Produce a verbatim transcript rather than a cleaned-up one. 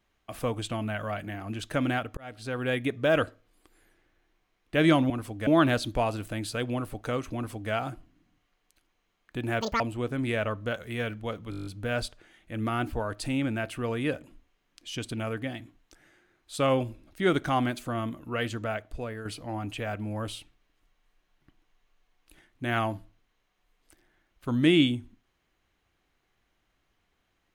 I'm focused on that right now. I'm just coming out to practice every day to get better. Devion, wonderful guy. Warren has some positive things to say. Wonderful coach, wonderful guy. Didn't have problems with him. He had our be- he had what was his best in mind for our team, and that's really it. It's just another game. So a few of the comments from Razorback players on Chad Morris. Now, for me,